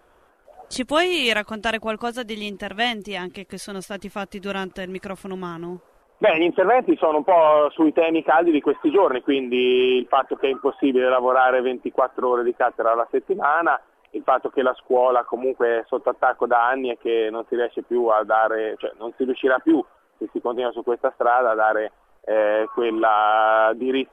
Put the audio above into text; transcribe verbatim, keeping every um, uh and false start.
Ci puoi raccontare qualcosa degli interventi anche che sono stati fatti durante il microfono umano? Beh, gli interventi sono un po' sui temi caldi di questi giorni, quindi il fatto che è impossibile lavorare ventiquattro ore di cattedra alla settimana, il fatto che la scuola comunque è sotto attacco da anni e che non si riesce più a dare, cioè non si riuscirà più, se si continua su questa strada, a dare eh, quella diritto